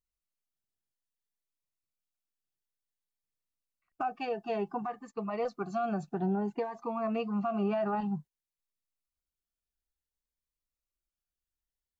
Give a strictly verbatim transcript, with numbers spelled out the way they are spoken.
Ok, ok, ahí compartes con varias personas, pero no es que vas con un amigo, un familiar o algo.